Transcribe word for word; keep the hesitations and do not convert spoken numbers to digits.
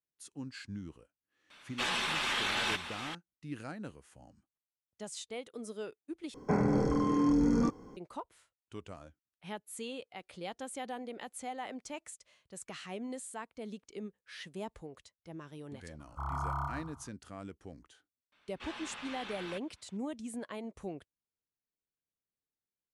und Schnüre. Vielleicht ist gerade da die reinere Form. Das stellt unsere üblichen den Kopf. Total. Herr C. erklärt das ja dann dem Erzähler im Text. Das Geheimnis, sagt er, liegt im Schwerpunkt der Marionette. Genau, dieser eine zentrale Punkt. Der Puppenspieler, der lenkt nur diesen einen Punkt.